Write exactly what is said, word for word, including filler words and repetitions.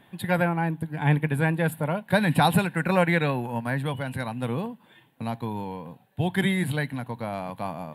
మంచి కథ ఏమైనా ఆయన ఆయనకి డిజైన్ చేస్తారా? కానీ నేను చాలాసార్లు ట్విట్టర్లో అడిగారు మహేష్ బాబు ఫ్యాన్స్ గారు అందరూ, నాకు పోకిరి ఈజ్ లైక్ నాకు ఒక